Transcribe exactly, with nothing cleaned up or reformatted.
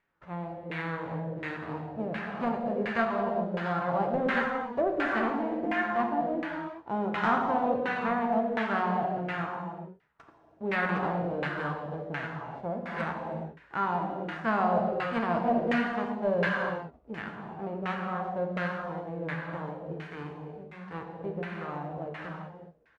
Um, also, I also got, we already own the sure. Yeah. Um, so, you know, it, it's just the, you know, I mean, one of our so first, I know, like, even like,